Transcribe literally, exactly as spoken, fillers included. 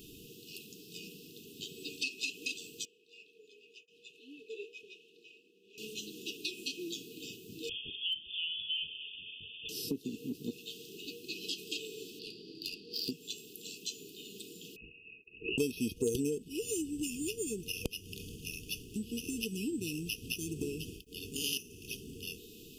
Then she's pregnant. Yeah, weird. What's so demanding? Incredible.